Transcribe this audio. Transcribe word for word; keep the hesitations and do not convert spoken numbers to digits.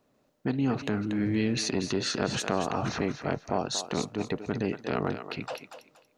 Many of the reviews in this App Store are fake by bots to manipulate the ranking.